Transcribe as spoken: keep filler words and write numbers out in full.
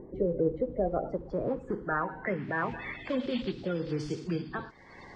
Trường tổ chức theo dõi chặt chẽ, dự báo, cảnh báo, thông tin kịp thời về diễn biến áp